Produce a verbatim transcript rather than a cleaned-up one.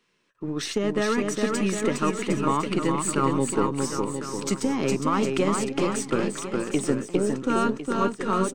who will share their expertise to help you market and sell more books. Today, my guest expert is an author, podcast